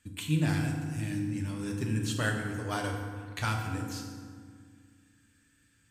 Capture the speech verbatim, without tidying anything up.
keen on it, and you know that didn't inspire me with a lot of confidence.